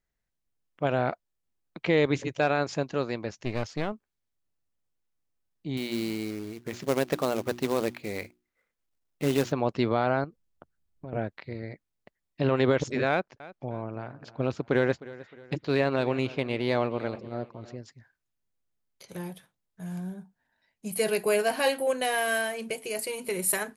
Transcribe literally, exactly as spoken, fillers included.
para que visitaran centros de investigación y principalmente con el objetivo de que ellos se motivaran para que en la universidad o en las escuelas superiores estudiaran alguna ingeniería o algo relacionado con ciencia. Claro. Ah. ¿Y te recuerdas alguna investigación interesante